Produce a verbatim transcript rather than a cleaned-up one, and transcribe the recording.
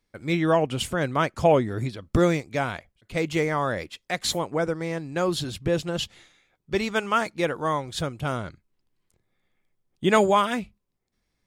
Meteorologist friend Mike Collier, he's a brilliant guy. K J R H, excellent weatherman, knows his business, but even Mike get it wrong sometime. You know why?